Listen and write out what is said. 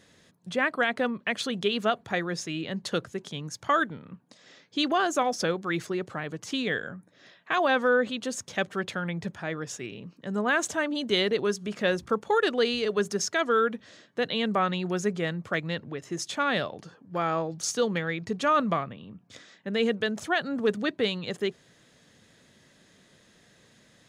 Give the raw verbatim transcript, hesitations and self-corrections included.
Jack Rackham actually gave up piracy and took the king's pardon. He was also briefly a privateer. However, he just kept returning to piracy, and the last time he did, it was because purportedly it was discovered that Anne Bonny was again pregnant with his child, while still married to John Bonny, and they had been threatened with whipping if they